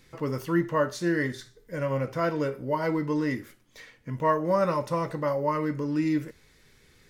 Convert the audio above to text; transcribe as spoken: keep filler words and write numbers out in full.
with a three-part series, and I'm going to title it Why We Believe. In part one, I'll talk about why we believe